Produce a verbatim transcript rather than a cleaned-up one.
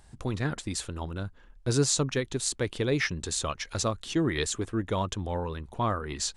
point out these phenomena as a subject of speculation to such as are curious with regard to moral inquiries.